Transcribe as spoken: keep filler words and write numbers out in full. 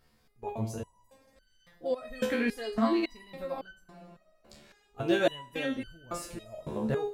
bakom sig. Och hur skulle du säga att han ligger till inför valet? Ja, nu är det en väldigt hård skillnad om det.